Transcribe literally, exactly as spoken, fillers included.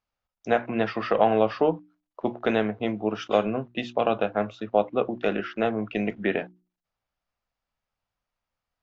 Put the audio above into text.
Нәкъ менә шушы аңлашу күп кенә мөһим бурычларның тиз арада һәм сыйфатлы үтәлешенә мөмкинлек бирә.